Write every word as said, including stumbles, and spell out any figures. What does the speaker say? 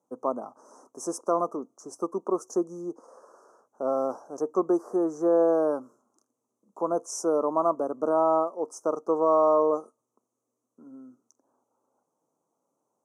vypadá. Ty jsi ptal na tu čistotu prostředí. Řekl bych, že konec Romana Berbera odstartoval